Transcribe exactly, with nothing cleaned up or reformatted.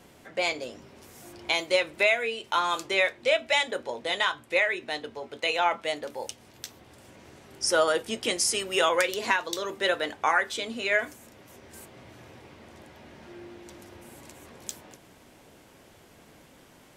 bending. And they're very, um, they're, they're bendable. They're not very bendable, but they are bendable. So if you can see, we already have a little bit of an arch in here.